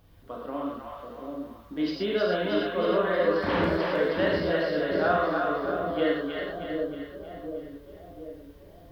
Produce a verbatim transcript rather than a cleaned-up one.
Patrón, vestido de mil colores, peceses le daban y el